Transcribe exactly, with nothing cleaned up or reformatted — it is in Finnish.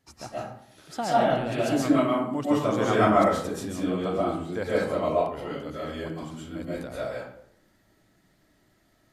Siinä mä muistan tosi hämärästi, että sitten siinä oli jotain semmoisia tehtävälappuja, joita oli hieman semmoiselle mettään.